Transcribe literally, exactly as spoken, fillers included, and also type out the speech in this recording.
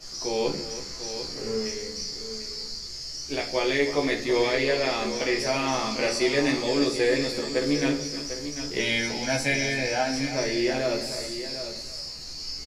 Scott, la cual cometió ahí a la empresa Brasil en el módulo C de nuestro terminal eh, una serie de daños ahí a las